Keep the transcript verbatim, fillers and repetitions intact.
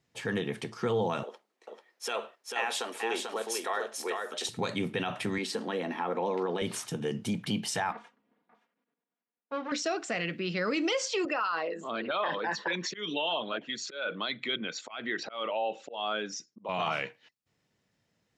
alternative to krill oil. So, so Ash on Fleet, let's, let's start let's with start. just what you've been up to recently and how it all relates to the deep, deep South. Well, we're so excited to be here. We missed you guys. I know. It's been too long, like you said. My goodness, five years, how it all flies by.